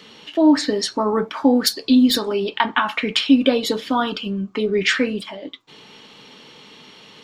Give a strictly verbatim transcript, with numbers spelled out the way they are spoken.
Forces were repulsed easily and after two days of fighting they retreated.